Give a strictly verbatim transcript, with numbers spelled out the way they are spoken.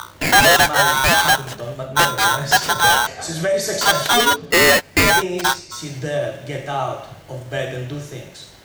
She's very successful. She did get out of bed and do things.